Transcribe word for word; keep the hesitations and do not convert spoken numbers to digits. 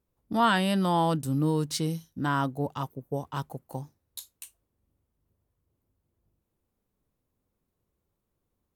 Nwaanyị nọ ọdụ n'oche na-agụ akwụkwọ akụkọ.